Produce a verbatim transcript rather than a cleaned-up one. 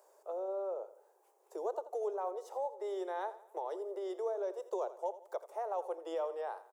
เออถือว่าตระกูลเรานี่โชคดีนะหมอยินดีด้วยเลยที่ตรวจพบกับแค่เราคนเดียวเนี่ย